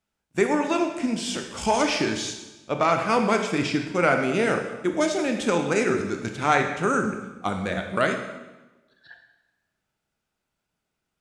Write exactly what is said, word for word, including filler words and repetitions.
They were a little cautious about how much they should put on the air. It wasn't until later that the tide turned on that, right?